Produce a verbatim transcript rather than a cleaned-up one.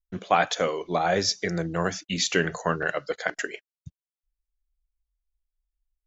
Plateau lies in the northeastern corner of the country.